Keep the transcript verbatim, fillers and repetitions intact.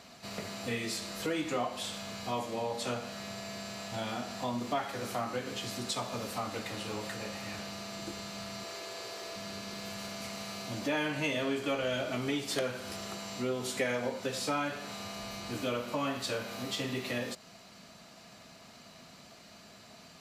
is three drops of water uh, on the back of the fabric, which is the top of the fabric as we look at it here. And down here we've got a, a metre rule scale up this side. We've got a pointer which indicates